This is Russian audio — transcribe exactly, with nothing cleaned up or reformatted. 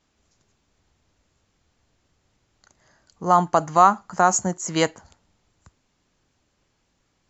лампа два красный цвет